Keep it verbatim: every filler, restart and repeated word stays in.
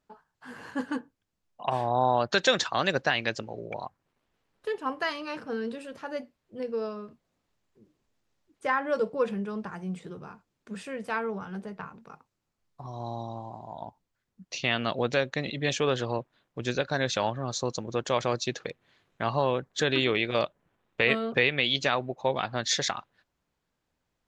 哦，这正常那个蛋应该怎么窝？正常蛋应该可能就是它在那个加热的过程中打进去的吧，不是加热完了再打的吧？哦，天呐，我在跟你一边说的时候，我就在看这个小红书上搜怎么做照烧鸡腿，然后这里有一个北嗯，北美一家五口晚饭吃啥，